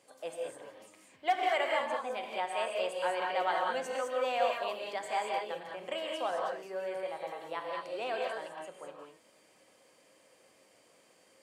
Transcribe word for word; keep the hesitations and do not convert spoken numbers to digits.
este es Reels. Lo primero que vamos a tener que hacer es haber grabado nuestro video, en, ya sea directamente en Reels o haber subido desde la galería el video, ya saben que se puede